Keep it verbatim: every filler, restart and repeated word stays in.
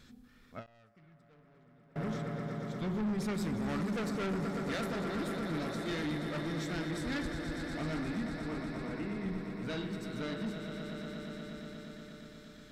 Чтобы не совсем помогли, так сказать, я остановлюсь у нас, я как бы начинаю объяснять, она мне видит, говорит, говори, зайдите, зайдите.